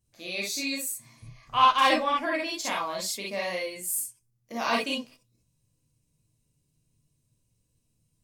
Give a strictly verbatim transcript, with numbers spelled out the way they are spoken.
she's... I, I want her to be challenged because I think